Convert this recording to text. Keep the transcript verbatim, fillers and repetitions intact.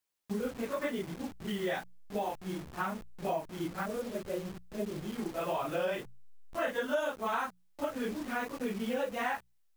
ลึกเนี่ยก็เป็นอย่างนี้ทุกทีอ่ะบอกกี่ครั้งบอกกี่ครั้งเรื่องมันเป็นเป็นอย่างนี้อยู่ตลอดเลยเมื่อไหร่จะเลิกวะคนอื่นผู้ชายคนอื่นมีเยอะแยะ